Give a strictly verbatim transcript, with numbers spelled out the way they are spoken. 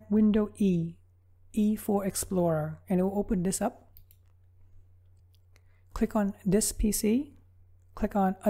window E, E for Explorer, and it will open this up. Click on this P C, click on